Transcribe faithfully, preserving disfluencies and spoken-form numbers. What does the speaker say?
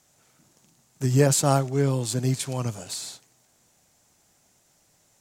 the yes, I wills in each one of us.